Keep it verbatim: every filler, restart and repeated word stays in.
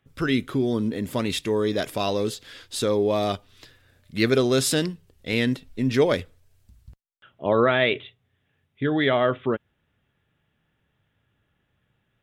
pretty cool and, and funny story that follows. So uh, give it a listen and enjoy. All right. Here we are for